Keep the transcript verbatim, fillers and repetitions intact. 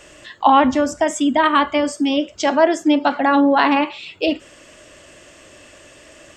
और जो उसका सीधा हाथ है उसमें एक चवर उसने पकड़ा हुआ है। एक